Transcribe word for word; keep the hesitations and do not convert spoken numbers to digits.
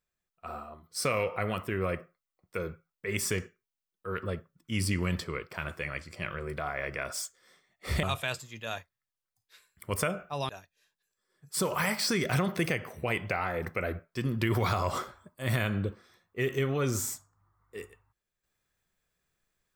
Um, so I went through like the basic or like ease you into it kind of thing. Like you can't really die, I guess. How fast did you die? What's that? How long did you die? So I actually, I don't think I quite died, but I didn't do well. And it, it was, it,